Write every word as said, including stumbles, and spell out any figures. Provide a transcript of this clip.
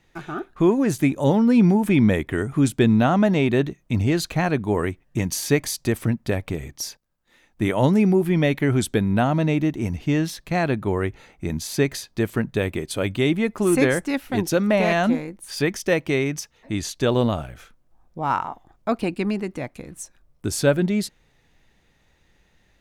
Uh-huh. Who is the only movie maker who's been nominated in his category in six different decades? The only movie maker who's been nominated in his category in six different decades. So I gave you a clue six there. Six different It's a man, decades. Six decades. He's still alive. Wow. Okay, give me the decades. The seventies,